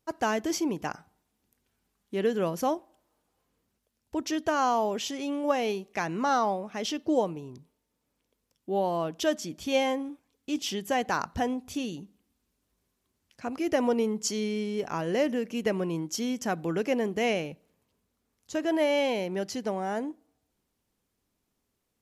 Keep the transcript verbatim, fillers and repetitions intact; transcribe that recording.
하다의 뜻입니다. 예를 들어서 不知道是因为感冒还是过敏我这几天一直在打喷嚏 감기 때문인지 알레르기 때문인지 잘 모르겠는데 최근에 며칠 동안